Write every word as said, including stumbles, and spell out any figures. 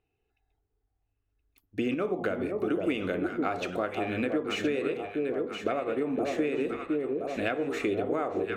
baine obugabe burikwingana aha kikwatiraine n'ebyobushwere baba bari omu bushwere naye abo obushwere bwabo